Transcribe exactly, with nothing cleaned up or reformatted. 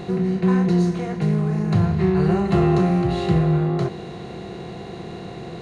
I just can't do it.